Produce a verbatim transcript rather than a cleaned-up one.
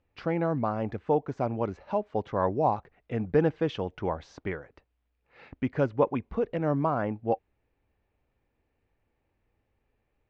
train our mind to focus on what is helpful to our walk and beneficial to our spirit. Because what we put in our mind will